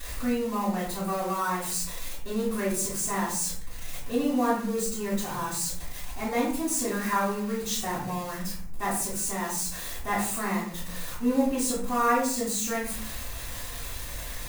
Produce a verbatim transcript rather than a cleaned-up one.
supreme moment of our lives, any great success, anyone who is dear to us, and then consider how we reach that moment, that success, that friend. We will be surprised and strength